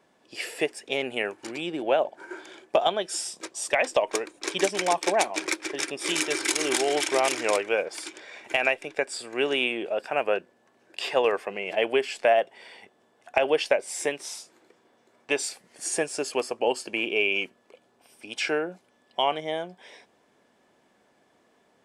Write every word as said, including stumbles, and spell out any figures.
he fits in here really well. But unlike Skystalker, he doesn't walk around. As you can see, he just really rolls around here like this. And I think that's really a, kind of a killer for me. I wish that, I wish that since this, since this was supposed to be a feature on him,